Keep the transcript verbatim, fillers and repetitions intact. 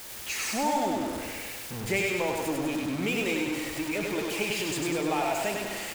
true game of the week, meaning the implications mean a lot. I think